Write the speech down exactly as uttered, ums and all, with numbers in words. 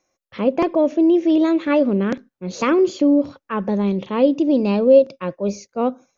Paid â gofyn i fi lanhau hwnna, mae'n llawn llwch a byddai'n rhaid i fi newid a gwisgo